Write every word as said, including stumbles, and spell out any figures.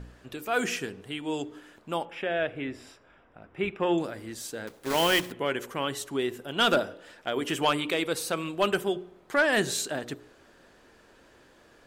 devotion. He will not share his uh, people, uh, his uh, bride, the bride of Christ, with another, uh, which is why he gave us some wonderful prayers uh, to